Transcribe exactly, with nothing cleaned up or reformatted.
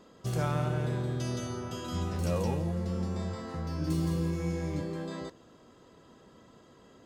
Time and only